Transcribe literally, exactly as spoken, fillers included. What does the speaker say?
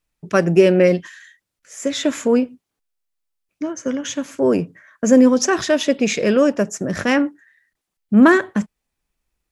קופת גמל, זה שפוי? לא, זה לא שפוי. אז אני רוצה עכשיו שתשאלו את עצמכם, מה